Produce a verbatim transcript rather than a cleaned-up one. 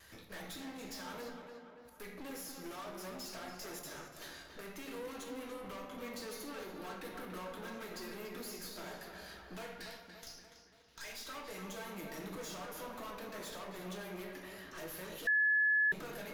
Actually మీ channel fitness vlogs అని start చేశాను. ప్రతిరోజు నేను డాక్యుమెంట్ చేస్తూ I wanted to document my journey to six pack, but I stop enjoying it. ఎందుకో short form content I stop enjoying it. I felt